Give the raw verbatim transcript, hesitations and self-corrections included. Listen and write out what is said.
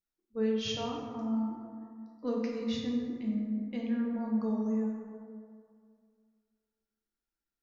was shot on location in Inner Mongolia.